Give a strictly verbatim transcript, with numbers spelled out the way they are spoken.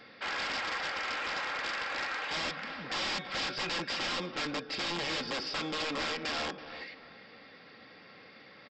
President Trump and the team he is assembling right now